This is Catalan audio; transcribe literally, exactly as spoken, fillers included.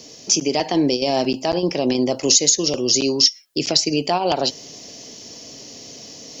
Incidirà també a evitar l'increment de processos erosius i facilitar la regeneració.